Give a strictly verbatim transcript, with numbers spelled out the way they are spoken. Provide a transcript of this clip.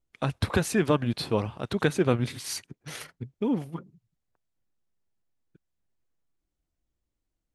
À tout casser vingt minutes, voilà. À tout casser vingt minutes. Non, vous-